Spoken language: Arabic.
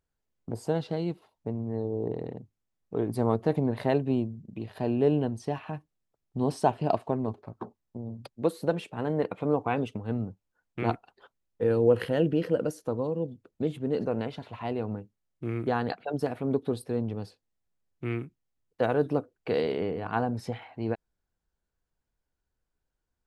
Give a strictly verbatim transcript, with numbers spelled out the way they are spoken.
بس انا شايف ان زي ما قلت لك ان الخيال بي... بيخلي لنا مساحه نوسع فيها افكارنا اكتر. مم. بص، ده مش معناه ان الافلام الواقعيه مش مهمه، مم. لا. آه، هو الخيال بيخلق بس تجارب مش بنقدر نعيشها في الحياه اليوميه. مم. يعني افلام زي افلام دكتور سترينج مثلا مم. تعرض لك آه، عالم سحري